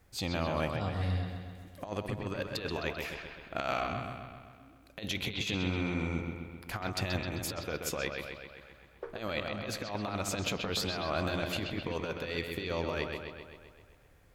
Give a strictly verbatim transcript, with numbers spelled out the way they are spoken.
You know, like all the people that did like um, education content and stuff that's like, anyway, it's called non-essential personnel, and then a few people that they feel like